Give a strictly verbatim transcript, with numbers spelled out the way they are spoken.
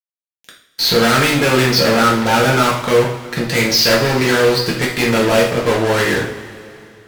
Surrounding buildings around Malinalco contain several murals depicting the life of a warrior.